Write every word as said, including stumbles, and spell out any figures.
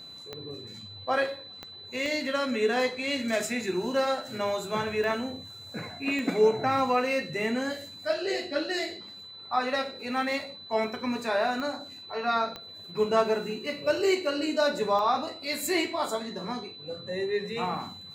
पर ਇਹ ਜਿਹੜਾ ਮੇਰਾ ਇੱਕ ਇਹ ਮੈਸੇਜ ਜ਼ਰੂਰ ਆ ਨੌਜਵਾਨ ਵੀਰਾਂ ਨੂੰ ਕਿ ਵੋਟਾਂ ਵਾਲੇ ਦਿਨ ਕੱਲੇ ਕੱਲੇ ਆ ਜਿਹੜਾ ਇਹਨਾਂ ਨੇ ਕੌਂਤਕ ਮਚਾਇਆ ਨਾ ਆ ਜਿਹੜਾ ਗੁੰਡਾਗਰਦੀ ਇਹ ਕੱਲੀ ਕੱਲੀ ਦਾ ਜਵਾਬ ਇਸੇ ਹੀ ਭਾਸ਼ਾ ਵਿੱਚ ਦੇਵਾਂਗੇ। ਵੀਰ ਜੀ ਹਾਂ